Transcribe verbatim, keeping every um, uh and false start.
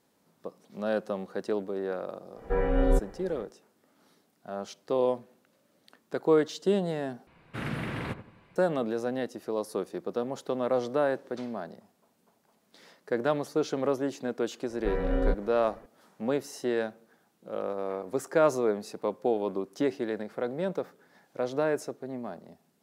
на этом хотел бы я акцентировать, что такое чтение ценно для занятий философией, потому что оно рождает понимание. Когда мы слышим различные точки зрения, когда мы все э, высказываемся по поводу тех или иных фрагментов, рождается понимание.